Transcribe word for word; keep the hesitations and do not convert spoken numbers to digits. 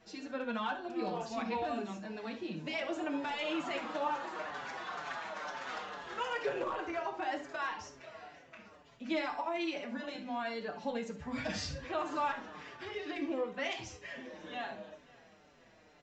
She's a bit of an idol of yours. Oh, what happened was. in the weekend? It was an amazing night. Not a good night at the office, but yeah, I really admired Holly's approach. I was like, I need to do more of that. Yeah.